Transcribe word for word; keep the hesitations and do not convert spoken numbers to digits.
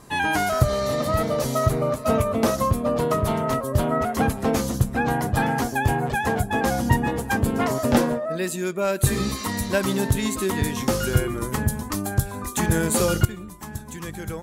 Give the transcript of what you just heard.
Les yeux battus, la mine triste des joues blêmes. Tu ne sors plus, tu n'es que l'ombre.